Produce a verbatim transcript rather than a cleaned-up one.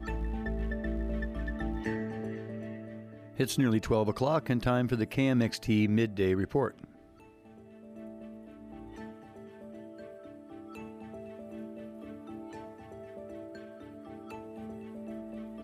It's nearly twelve o'clock and time for the K M X T Midday Report.